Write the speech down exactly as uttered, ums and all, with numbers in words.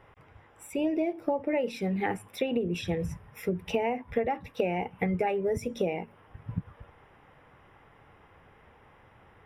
Sealed Air Corporation has three divisions: Food Care, Product Care, and Diversey Care.